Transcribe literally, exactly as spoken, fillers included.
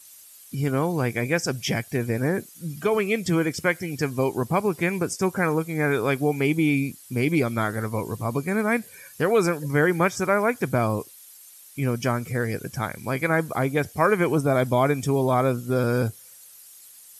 you know, like, I guess objective in it, going into it expecting to vote Republican, but still kind of looking at it like, well, maybe, maybe I'm not going to vote Republican. And I, there wasn't very much that I liked about, you know, John Kerry at the time. Like, and I, I guess part of it was that I bought into a lot of the,